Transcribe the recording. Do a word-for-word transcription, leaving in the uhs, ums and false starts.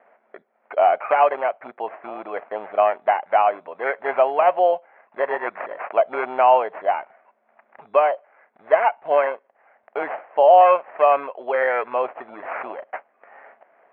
uh, crowding up people's food with things that aren't that valuable. There, there's a level that it exists. Let me acknowledge that. But that point is far from where most of you see it.